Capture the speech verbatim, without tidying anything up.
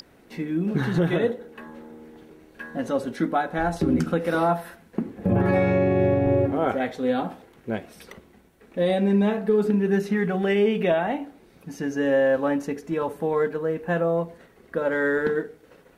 two, which is good. That's also true bypass, so when you click it off, ah, it's actually off. Nice. And then that goes into this here delay guy. This is a Line six D L four delay pedal. Got our